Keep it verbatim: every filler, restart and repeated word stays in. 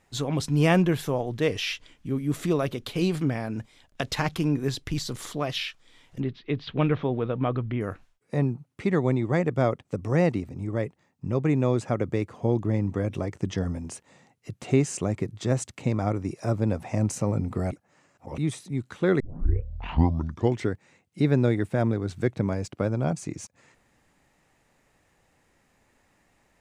It's almost Neanderthal dish. You you feel like a caveman attacking this piece of flesh, and it's it's wonderful with a mug of beer. And Peter, when you write about the bread even, you write, nobody knows how to bake whole grain bread like the Germans. It tastes like it just came out of the oven of Hansel and Gretel. Well, you, you clearly German culture, even though your family was victimized by the Nazis.